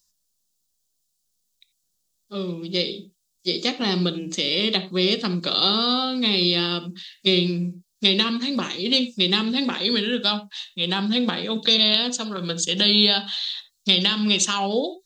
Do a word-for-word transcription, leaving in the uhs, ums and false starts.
Ừ, vậy vậy chắc là mình sẽ đặt vé tầm cỡ ngày ờ, ngày ngày năm tháng bảy đi, ngày năm tháng bảy mình nói được không? Ngày năm tháng bảy ok á, xong rồi mình sẽ đi ờ, ngày năm ngày sáu